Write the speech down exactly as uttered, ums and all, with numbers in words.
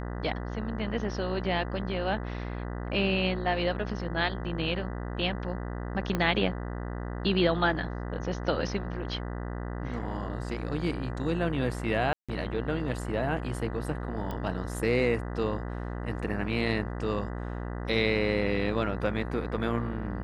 Ya, si me entiendes, eso ya conlleva eh, en la vida profesional, dinero, tiempo, maquinaria y vida humana. Entonces todo eso influye. No, sí, oye, y tú en la universidad, mira, yo en la universidad hice cosas como baloncesto, entrenamiento, eh, bueno, también tu- tomé un,